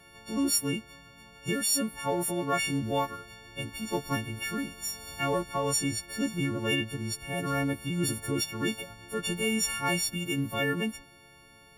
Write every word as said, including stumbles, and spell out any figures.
Mostly, here's some colorful rushing water and people planting trees. Our policies could be related to these panoramic views of Costa Rica for today's high-speed environment